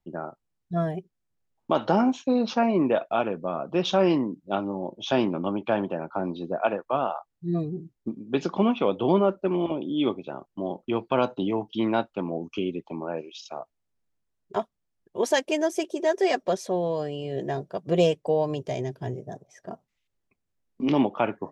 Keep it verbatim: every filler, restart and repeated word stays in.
的な。はい。まあ、男性社員であれば、で、社員、あの、社員の飲み会みたいな感じであれば、うん。別にこの人はどうなってもいいわけじゃん。もう酔っ払って陽気になっても受け入れてもらえるしさ。あ、お酒の席だとやっぱそういうなんかブレーコーみたいな感じなんですか？のも軽く